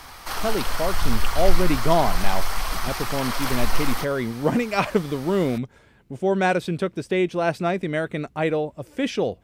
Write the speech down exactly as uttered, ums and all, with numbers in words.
Kelly Clarkson's already gone. Now, that performance even had Katy Perry running out of the room. Before Madison took the stage last night, the American Idol official